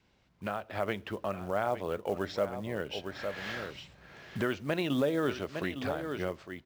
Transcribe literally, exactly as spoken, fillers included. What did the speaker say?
not having to unravel it over seven years. Over seven years. There's many layers of free time. You have free